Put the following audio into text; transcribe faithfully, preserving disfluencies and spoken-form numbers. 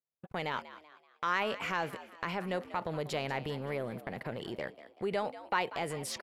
point out, I have I have no problem with Jay and I being real in front of Kona either. We don't fight as in